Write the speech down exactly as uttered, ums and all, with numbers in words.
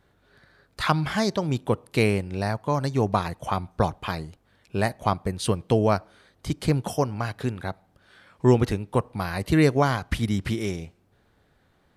ทำให้ต้องมีกฎเกณฑ์แล้วก็นโยบายความปลอดภัยและความเป็นส่วนตัวที่เข้มข้นมากขึ้นครับรวมไปถึงกฎหมายที่เรียกว่า พี ดี พี เอ